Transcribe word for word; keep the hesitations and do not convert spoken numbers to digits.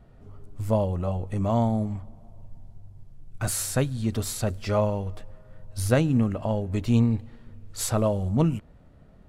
والا امام السید السجاد زین العابدین سلام الله